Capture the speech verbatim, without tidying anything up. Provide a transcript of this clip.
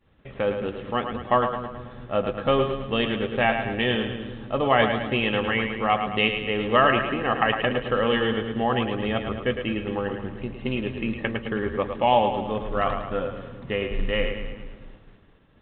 because it's fronting parts of the coast later this afternoon. Otherwise, we're seeing a rain throughout the day today. We've already seen our high temperature earlier this morning in the upper fifties, and we're going to continue to see temperatures fall as we go throughout the day today.